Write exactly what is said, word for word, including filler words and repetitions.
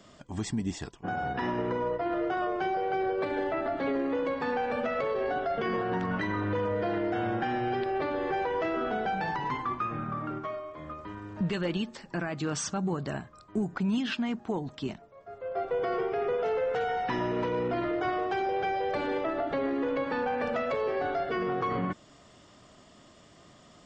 восьмидесятого. Говорит Радио Свобода. У книжной полки.